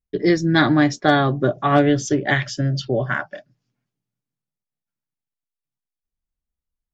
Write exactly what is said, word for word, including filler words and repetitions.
It is not my style, but obviously accidents will happen.